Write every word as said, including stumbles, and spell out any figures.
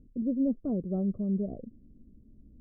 It was in a fight around Condé.